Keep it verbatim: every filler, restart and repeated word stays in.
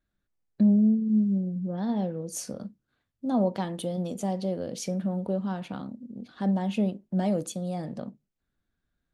嗯，原来如此。那我感觉你在这个行程规划上还蛮是蛮有经验的。